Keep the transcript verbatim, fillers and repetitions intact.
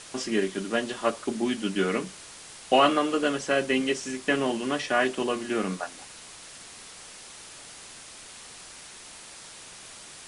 Nasıl gerekiyordu? Bence hakkı buydu diyorum. O anlamda da mesela dengesizliklerin olduğuna şahit olabiliyorum ben de.